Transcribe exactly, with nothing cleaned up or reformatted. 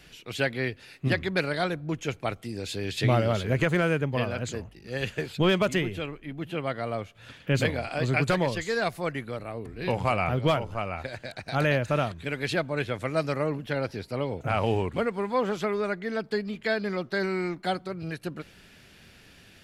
O sea que ya mm. que me regalen muchos partidos eh, seguidos. Vale, vale, de aquí a final de temporada, eso. Eh, Muy bien, Pachi. Y muchos, y muchos bacalaos. Eso, venga, nos hasta escuchamos. Que se quede afónico, Raúl. ¿eh? Ojalá, Tal cual. ojalá. Vale, hasta ahora. Creo que sea por eso. Fernando, Raúl, muchas gracias. Hasta luego. Agur. Bueno, pues vamos a saludar aquí en la técnica en el Hotel Carton en este...